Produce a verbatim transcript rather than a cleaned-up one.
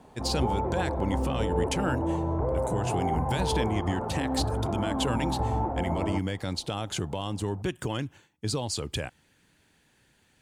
Get some of it back when you file your return. And of course, when you invest any of your taxed to the max earnings, any money you make on stocks or bonds or Bitcoin is also taxed.